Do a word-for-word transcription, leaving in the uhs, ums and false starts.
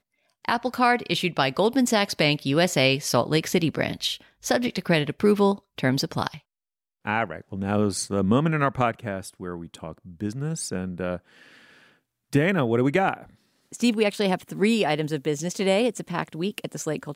Apple Card issued by Goldman Sachs Bank U S A, Salt Lake City branch. Subject to credit approval. Terms apply. All right. Well, now is the moment in our podcast where we talk business. And uh, Dana, what do we got? Steve, we actually have three items of business today. It's a packed week at the Slate Culture